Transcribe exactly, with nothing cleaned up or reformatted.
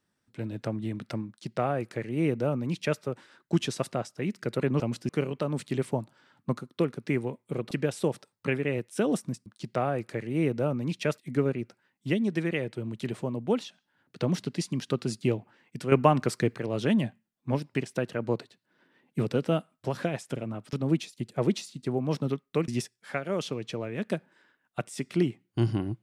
Блин, и там где-нибудь там Китай, Корея, да, на них часто куча софта стоит, который, ну, потому что ты рутанув телефон. Но как только ты его, у тебя софт проверяет целостность, Китай, Корея, да, на них часто и говорит: я не доверяю твоему телефону больше, потому что ты с ним что-то сделал. И твое банковское приложение может перестать работать. И вот это плохая сторона. Нужно вычистить. А вычистить его можно только здесь хорошего человека отсекли. Угу.